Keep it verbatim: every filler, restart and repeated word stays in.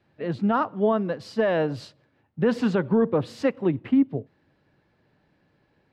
is not one that says this is a group of sickly people.